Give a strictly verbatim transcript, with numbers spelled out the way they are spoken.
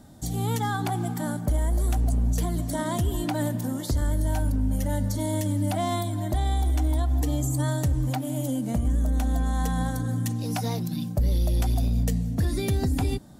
छेड़ा मन का प्याला छलकाई मधुशाला मेरा चैन रैन रैन अपने साथ ले गया।